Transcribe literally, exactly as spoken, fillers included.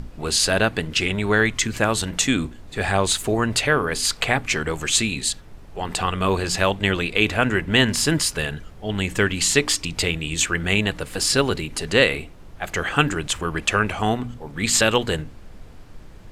was set up in January two thousand two to house foreign terrorists captured overseas. Guantanamo has held nearly eight hundred men since then. Only thirty-six detainees remain at the facility today, after hundreds were returned home or resettled in